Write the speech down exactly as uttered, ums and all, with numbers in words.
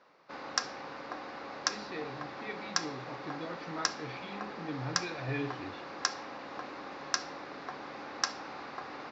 Bisher sind vier Videos auf dem deutschen Markt erschienen und im Handel erhältlich.